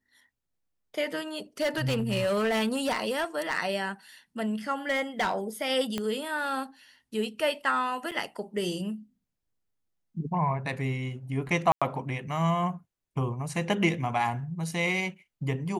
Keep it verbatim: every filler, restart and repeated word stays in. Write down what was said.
Theo tôi nhi- theo tôi tìm hiểu là như vậy á, với lại à, mình không lên đậu xe dưới ờ, dưới cây to với lại cục điện. Đúng rồi, tại vì giữa cây to và cột điện nó thường nó sẽ tích điện mà bạn, nó sẽ dẫn dụ